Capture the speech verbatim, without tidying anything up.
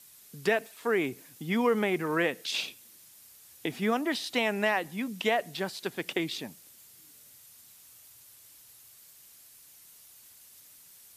debt-free. You were made rich. If you understand that, you get justification.